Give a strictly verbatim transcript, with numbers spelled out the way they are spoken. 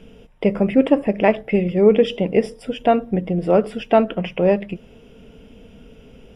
Der Computer vergleicht periodisch den Ist-Zustand mit dem Soll-Zustand und steuert gegebenenfalls